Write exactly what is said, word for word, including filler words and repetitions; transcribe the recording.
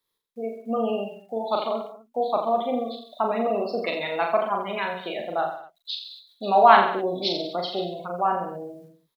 มึงกูขอโทษกูขอโทษที่ทำให้มึงรู้สึกอย่างนั้นแล้วก็ทำให้งานเสียแต่แบบเมื่อวานกูอยู่ประชุมทั้งวัน